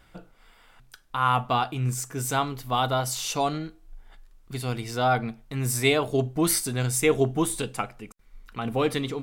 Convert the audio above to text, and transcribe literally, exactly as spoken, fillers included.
Aber insgesamt war das schon, wie soll ich sagen, eine sehr robuste, eine sehr robuste Taktik. Man wollte nicht um